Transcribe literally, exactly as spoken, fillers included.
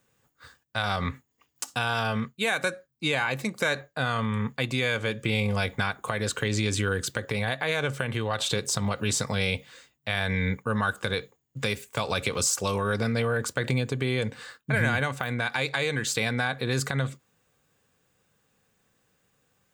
Um, um, yeah, that, yeah, I think that um, idea of it being like not quite as crazy as you were expecting. I, I had a friend who watched it somewhat recently and remarked that it they felt like it was slower than they were expecting it to be. And I don't mm-hmm. know. I don't find that. I, I understand that it is kind of